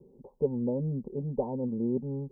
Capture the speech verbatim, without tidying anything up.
Moment in deinem Leben,